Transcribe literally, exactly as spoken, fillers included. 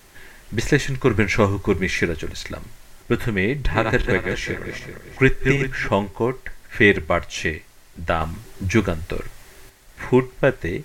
বিশ্লেষণ করবেন সহকর্মী সিরাজুল ইসলাম। প্রথমে ঢাকার কয়েকটা শেয়ার। কৃত্রিম সংকট, ফের বাড়ছে দাম। যুগান্তর। ফুটপাতে